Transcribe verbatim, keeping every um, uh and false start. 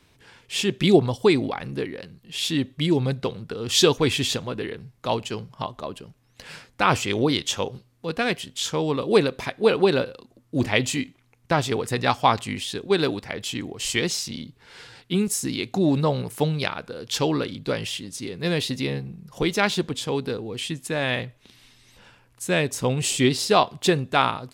是比我们会玩的人，是比我们懂得社会是什么的人。高中，好，高中，大学我也抽，我大概只抽了为了排，为了为了舞台剧。大学我参加话剧社，为了舞台剧我学习，因此也故弄风雅的抽了一段时间。那段时间回家是不抽的，我是在在从学校政大